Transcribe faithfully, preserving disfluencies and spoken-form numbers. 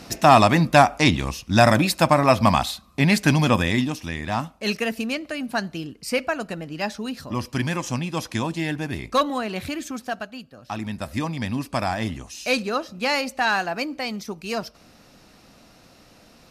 Está a la venta Ellos, la revista para las mamás. En este número de Ellos leerá... El crecimiento infantil. Sepa lo que me dirá su hijo. Los primeros sonidos que oye el bebé. Cómo elegir sus zapatitos. Alimentación y menús para Ellos. Ellos ya está a la venta en su kiosco.